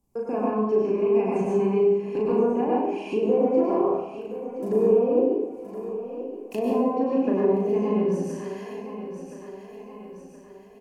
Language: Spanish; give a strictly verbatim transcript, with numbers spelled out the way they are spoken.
Gustaba mucho escribir canciones, me gustaba, y de hecho, de ahí, era mucho mi preferencia en los